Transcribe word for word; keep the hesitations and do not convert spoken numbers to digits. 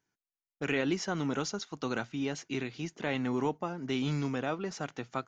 Realiza numerosas fotografías y registra en Europa de innumerables artefactos